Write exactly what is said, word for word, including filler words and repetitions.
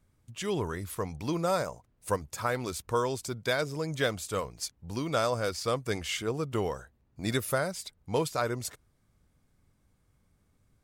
Jewelry from Blue Nile. From timeless pearls to dazzling gemstones, Blue Nile has something she'll adore. Need it fast? Most items